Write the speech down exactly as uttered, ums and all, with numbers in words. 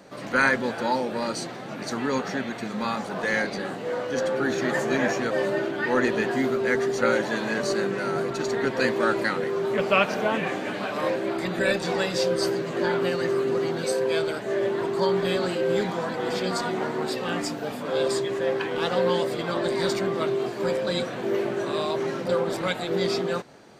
It's valuable to all of us. It's a real tribute to the moms and dads, and just appreciate the leadership already that you've exercised in this, and uh, it's just a good thing for our county. Your thoughts, John? Congratulations to Macomb Daily for putting this together. Macomb Daily and you, Gordon Wyszynski, were responsible for this. I don't know if you know the history, but quickly um, there was recognition.